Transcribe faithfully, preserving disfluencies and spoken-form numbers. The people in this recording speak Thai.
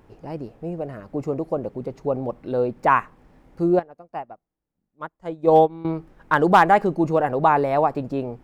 ได้ดิไม่มีปัญหากูชวนทุกคนเดี๋ยวกูจะชวนหมดเลยจ้ะเพื่อนเราตั้งแต่แบบมัธยมอนุบาลได้คือกูชวนอนุบาลแล้วอะจริงๆ